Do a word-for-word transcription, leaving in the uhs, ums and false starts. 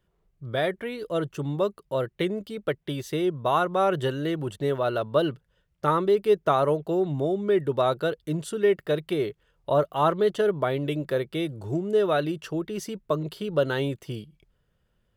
battery और चुंबक और टिन की पट्टी से बार बार जलने बुझने वाला बल्ब, तांबे के तारों को मोम में डुबाकर इन्सुलेट करके, और आर्मेचर बाइंडिंग करके, घूमने वाली छोटी सी पंखी बनाई थी